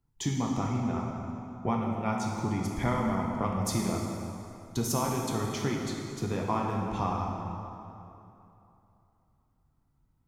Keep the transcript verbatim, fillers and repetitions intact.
Tumatahina, one of Ngati Kuri's paramount rangatira, decided to retreat to their island pa.